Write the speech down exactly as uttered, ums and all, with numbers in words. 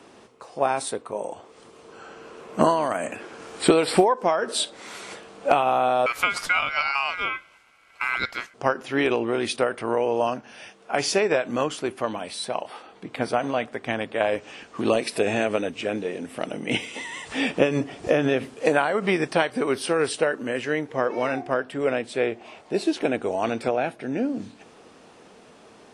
classical. All right. So there's four parts. Uh, part three, it'll really start to roll along. I say that mostly for myself, because I'm like the kind of guy who likes to have an agenda in front of me. and and if and I would be the type that would sort of start measuring part one and part two, and I'd say, this is going to go on until afternoon.